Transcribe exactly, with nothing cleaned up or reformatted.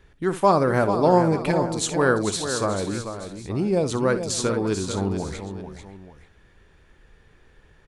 Your father had a long account to square with society, and he has a right to settle it his own way.